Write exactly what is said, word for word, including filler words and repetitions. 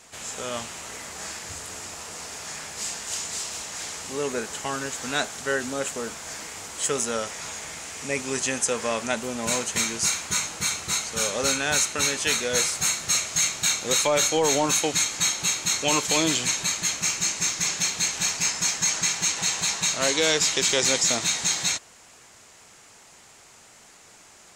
So a little bit of tarnish, but not very much, where it shows a negligence of uh, not doing the oil changes. So other than that, that's pretty much it, guys. The five four, wonderful, wonderful engine. Alright guys, catch you guys next time.